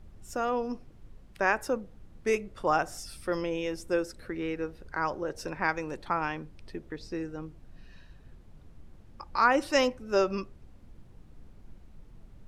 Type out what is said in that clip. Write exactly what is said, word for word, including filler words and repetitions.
So that's a big plus for me, is those creative outlets and having the time to pursue them. I think the